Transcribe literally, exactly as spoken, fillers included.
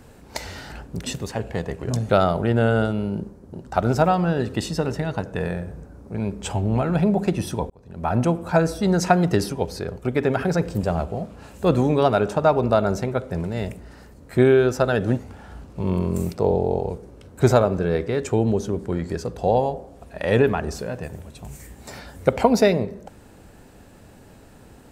눈치도 살펴야 되고요. 네. 그러니까 우리는 다른 사람을 이렇게 시선을 생각할 때 우리는 정말로 행복해질 수가 없거든요. 만족할 수 있는 삶이 될 수가 없어요. 그렇게 되면 항상 긴장하고 또 누군가가 나를 쳐다본다는 생각 때문에 그 사람의 눈, 음, 또 그 사람들에게 좋은 모습을 보이기 위해서 더 애를 많이 써야 되는 거죠. 그러니까 평생